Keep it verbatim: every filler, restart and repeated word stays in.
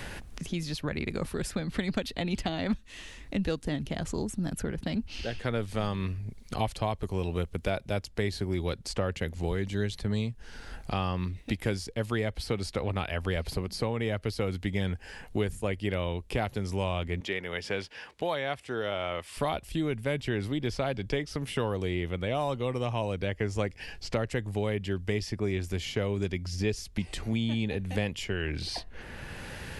he's just ready to go for a swim pretty much any time and build sandcastles and that sort of thing. That kind of um, off topic a little bit, but that that's basically what Star Trek Voyager is to me, um, because every episode of Star, well, not every episode, but so many episodes begin with, like, you know, Captain's log, and Janeway says, boy, after a fraught few adventures, we decide to take some shore leave, and they all go to the holodeck. It's like Star Trek Voyager basically is the show that exists between adventures.